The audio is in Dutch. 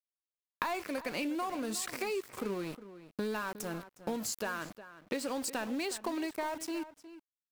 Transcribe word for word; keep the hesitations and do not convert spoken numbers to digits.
eigenlijk een enorme scheepgroei laten ontstaan. Dus er ontstaat miscommunicatie